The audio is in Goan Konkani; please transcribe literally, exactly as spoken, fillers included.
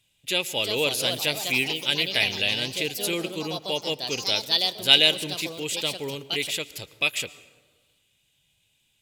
तुमच्या फॉलोअर्सांच्या फीड आनी टायमलायनांचेर चड करून पॉपअप करतात जाल्यार तुमची पोस्टां पळोवन प्रेक्षक थकपाक शकतात.